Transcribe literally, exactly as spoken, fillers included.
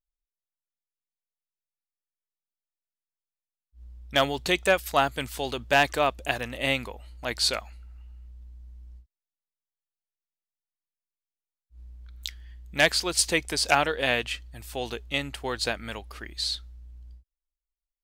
Now we'll take that flap and fold it back up at an angle, like so. Next, let's take this outer edge and fold it in towards that middle crease.